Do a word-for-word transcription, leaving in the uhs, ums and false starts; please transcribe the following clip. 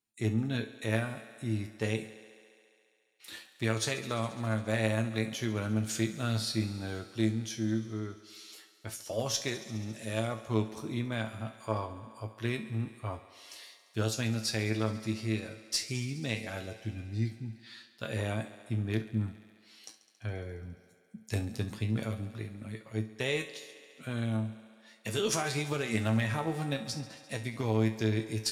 emne er i dag. Vi har jo talt om, hvad er en blind type, hvordan man finder sin blinde type, hvad forskellen er på primær og, og blinden, og vi har også været inde og tale om de her temaer eller dynamikken, der er imellem øh, den, den primære og den blinde. Og, og i dag, øh, jeg ved jo faktisk ikke, hvor det ender, men jeg har på fornemmelsen, at vi går et, et